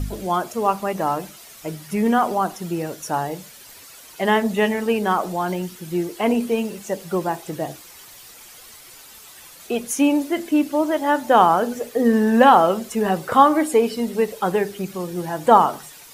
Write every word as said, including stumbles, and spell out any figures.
want to walk my dog. I do not want to be outside. And I'm generally not wanting to do anything except go back to bed. It seems that people that have dogs love to have conversations with other people who have dogs.